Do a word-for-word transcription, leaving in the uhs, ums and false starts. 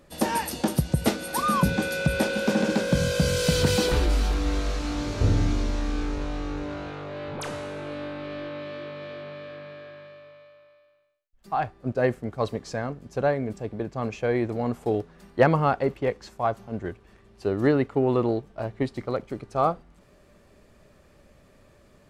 Hi, I'm Dave from Cosmic Sound, and today I'm going to take a bit of time to show you the wonderful Yamaha A P X five hundred. It's a really cool little acoustic electric guitar.